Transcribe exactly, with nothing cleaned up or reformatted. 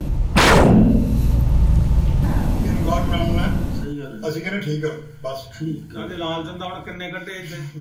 ਅਸੀਂ ਕਹਿੰਦੇ ਠੀਕ ਆ ਬਸ ਠੀਕ ਆ। ਲਾਲ ਚੰਦਾ ਹੁਣ ਕਿੰਨੇ ਘੰਟੇ